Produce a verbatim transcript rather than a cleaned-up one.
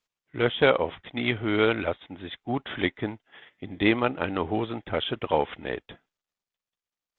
Löcher auf Kniehöhe lassen sich gut flicken, indem man eine Hosentasche draufnäht.